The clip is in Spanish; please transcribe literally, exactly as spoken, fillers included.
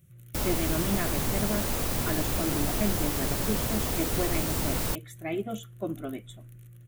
Se denomina reservas a los contingentes de recursos que pueden ser extraídos con provecho.